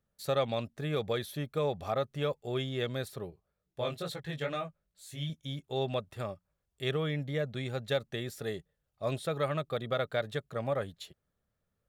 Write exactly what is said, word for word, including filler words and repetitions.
ଦେଶର ମନ୍ତ୍ରୀ ଓ ବୈଶ୍ୱିକ ଓ ଭାରତୀୟ ଓଇଏମ୍ଏସ୍ରୁ ପଞ୍ଚଷଠି ଜଣ ସିଇଓ ମଧ୍ୟ ଏରୋ ଇଣ୍ଡିଆ ଦୁଇହଜାର ତେଇଶରେ ଅଂଶଗ୍ରହଣ କରିବାର କାର୍ଯ୍ୟକ୍ରମ ରହିଛି ।